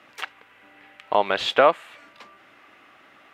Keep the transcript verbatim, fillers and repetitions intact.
all my stuff.